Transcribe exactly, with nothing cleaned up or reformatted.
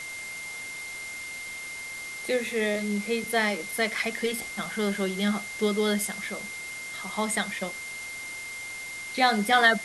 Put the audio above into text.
就是你可以在在还可以享受的时候，一定要多多的享受，好好享受，这样你将来